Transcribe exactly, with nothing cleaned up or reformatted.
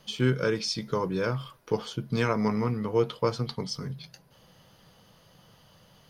Monsieur Alexis Corbière, pour soutenir l'amendement numéro trois cent trente-cinq.